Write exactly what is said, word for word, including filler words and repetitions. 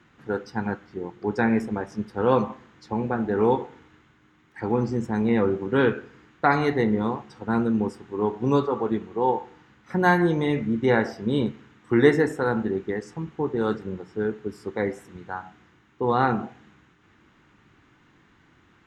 그렇지 않았지요. 오 장에서 말씀처럼 정반대로 다곤신상의 얼굴을 땅에 대며 절하는 모습으로 무너져 버림으로 하나님의 위대하심이 블레셋 사람들에게 선포되어지는 것을 볼 수가 있습니다. 또한